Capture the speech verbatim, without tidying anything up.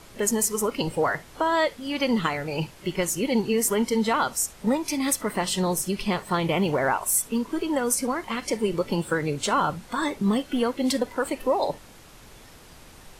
business was looking for. But you didn't hire me because you didn't use LinkedIn Jobs. LinkedIn has professionals you can't find anywhere else, including those who aren't actively looking for a new job, but might be open to the perfect role.